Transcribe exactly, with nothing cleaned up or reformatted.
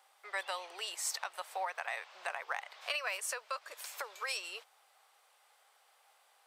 remember the least of the four that I that I read. Anyway, so book three